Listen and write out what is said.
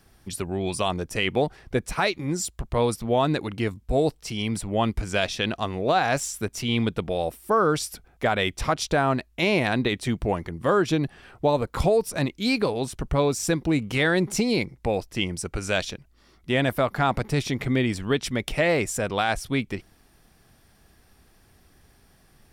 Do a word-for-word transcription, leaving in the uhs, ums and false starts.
The rules on the table. The Titans proposed one that would give both teams one possession unless the team with the ball first got a touchdown and a two-point conversion, while the Colts and Eagles proposed simply guaranteeing both teams a possession. The N F L Competition Committee's Rich McKay said last week that